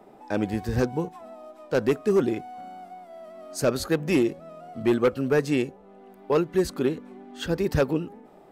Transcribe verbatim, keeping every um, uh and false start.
আমি দিতে থাকব। তা দেখতে হলে সাবস্ক্রাইব দিয়ে বেল বাটন বাজিয়ে অল প্রেস করে সাথেই থাকুন।